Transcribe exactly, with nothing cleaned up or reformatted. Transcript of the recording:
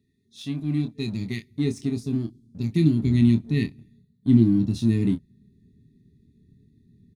信仰によってだけ、イエス・キリストのだけのおかげによって、今の私であり、